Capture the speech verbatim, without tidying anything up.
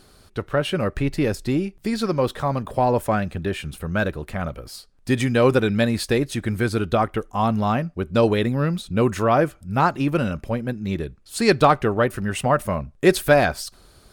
Depression or P T S D? These are the most common qualifying conditions for medical cannabis. Did you know that in many states you can visit a doctor online with no waiting rooms, no drive, not even an appointment needed? See a doctor right from your smartphone. It's fast.